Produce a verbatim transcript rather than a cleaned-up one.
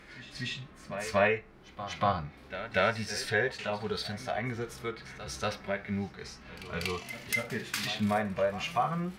zwischen zwei, zwei Sparren. Da, da dieses Feld, da wo das Fenster eingesetzt wird, dass das breit genug ist. Also ich habe jetzt zwischen meinen beiden Sparren